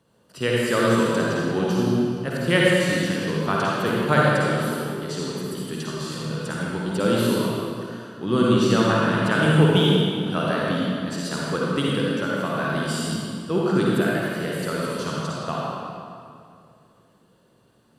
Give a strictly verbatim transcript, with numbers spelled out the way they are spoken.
F T X 交易所赞助播出。F T X 是全球发展最快的交易所，也是我自己最常使用的加密货币交易所。无论你是要买卖加密货币、股票代币，还是想稳定的赚放贷利息，都可以在 F T X 交易所上找到。